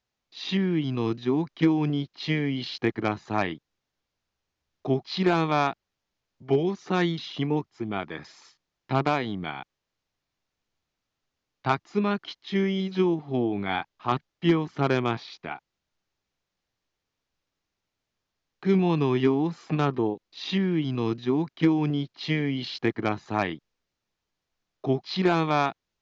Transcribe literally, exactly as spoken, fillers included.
周囲の状況に注意してください。こちらは防災下妻です。ただいま、竜巻注意情報が発表されました。雲の様子など周囲の状況に注意してください。こちらは